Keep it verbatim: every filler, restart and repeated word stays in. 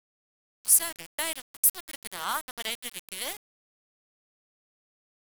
Sir ரெண்டாயிரம் books வந்திருக்குதா நம்ம லைப்ரரிக்கு?